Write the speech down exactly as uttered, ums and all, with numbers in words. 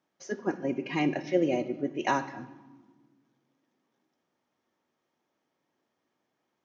subsequently became affiliated with the Arca.